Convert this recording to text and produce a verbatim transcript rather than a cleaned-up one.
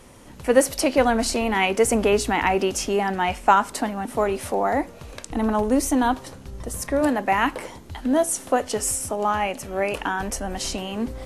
For this particular machine, I disengaged my I D T on my F O F twenty-one forty-four, and I'm going to loosen up the screw in the back, and this foot just slides right onto the machine.